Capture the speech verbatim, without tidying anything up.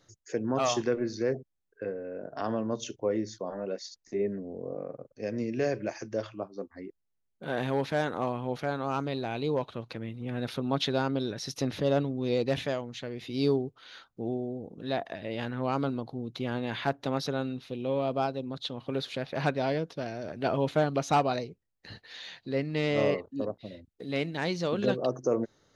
في الماتش اه. ده بالذات آه، عمل ماتش كويس وعمل اسيستين ويعني لعب لحد اخر لحظه الحقيقه. آه، هو فعلا اه هو فعلا اه عامل اللي عليه واكتر كمان، يعني في الماتش ده عامل اسيستنت فعلا ودافع ومش عارف ايه و... و... لا يعني هو عمل مجهود، يعني حتى مثلا في اللي هو بعد الماتش ما خلص مش عارف ايه حد يعيط، فلا هو فعلا بقى صعب عليا. لان اه بصراحه لان عايز اقول جاب لك. اكتر من